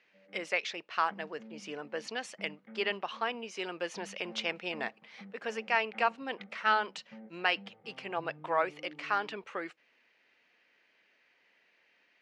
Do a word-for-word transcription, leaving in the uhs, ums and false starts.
is actually partner with New Zealand Business and get in behind New Zealand Business and champion it. Because again, government can't make economic growth, it can't improve